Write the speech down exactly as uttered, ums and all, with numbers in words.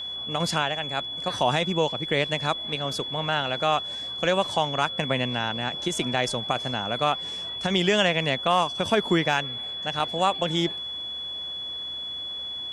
น้องชายแล้วกันครับก็ขอให้พี่โบกับพี่เกรซนะครับมีความสุขมากๆแล้วก็เขาเรียกว่าครองรักกันไปนานๆนะฮะคิดสิ่งใดสมปรารถนาแล้วก็ถ้ามีเรื่องอะไรกันเนี่ยก็ค่อยๆคุยกันนะครับเพราะว่าบางที